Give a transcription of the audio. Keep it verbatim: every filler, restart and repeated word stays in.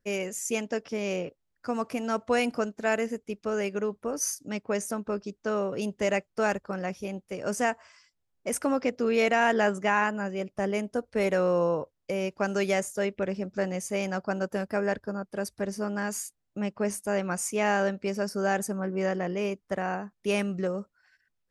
Eh, siento que como que no puedo encontrar ese tipo de grupos, me cuesta un poquito interactuar con la gente. O sea, es como que tuviera las ganas y el talento, pero eh, cuando ya estoy, por ejemplo, en escena o cuando tengo que hablar con otras personas, me cuesta demasiado, empiezo a sudar, se me olvida la letra, tiemblo.